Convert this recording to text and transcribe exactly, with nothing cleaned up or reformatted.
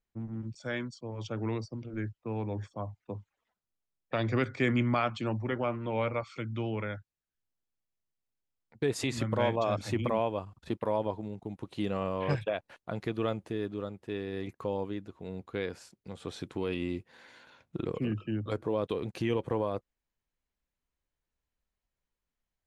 un senso, cioè quello che ho sempre detto l'ho fatto. Anche perché mi immagino pure quando ho il raffreddore, Beh, sì, si me- me- cioè, prova, fai si finta. prova, si prova comunque un pochino, Eh, cioè anche durante, durante il Covid, comunque, s- non so se tu hai, lo- sì, sì. l'hai provato, anche io l'ho provato.